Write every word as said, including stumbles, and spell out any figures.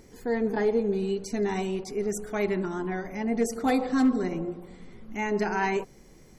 for inviting me tonight. It is quite an honor, and it is quite humbling. And I